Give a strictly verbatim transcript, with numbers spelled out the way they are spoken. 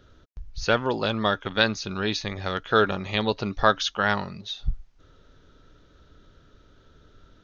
Several landmark events in racing have occurred on Hamilton Park's grounds.